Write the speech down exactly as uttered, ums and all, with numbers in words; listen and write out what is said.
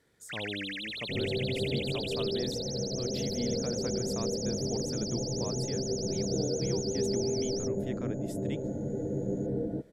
sau capturezi pe mistic sau salvezi civili care sunt agresați de forțele de ocupație. E o, e o chestie, un meter în fiecare district.